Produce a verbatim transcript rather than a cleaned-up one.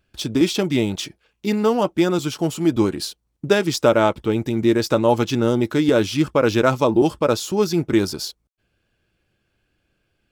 deste ambiente, e não apenas os consumidores. Deve estar apto a entender esta nova dinâmica e agir para gerar valor para suas empresas.